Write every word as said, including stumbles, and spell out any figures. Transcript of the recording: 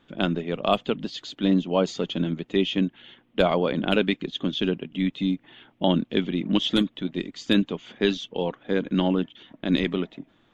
and the hereafter. This explains why such an invitation, da'wah in Arabic, is considered a duty on every Muslim to the extent of his or her knowledge and ability.